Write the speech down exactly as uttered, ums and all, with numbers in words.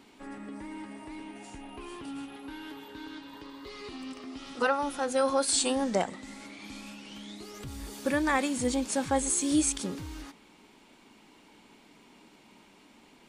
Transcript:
Agora vamos fazer o rostinho dela. Pro nariz a gente só faz esse risquinho.